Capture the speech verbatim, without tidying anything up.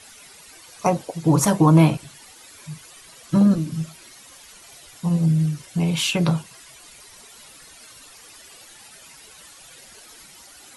在国在国内。嗯嗯，没事的。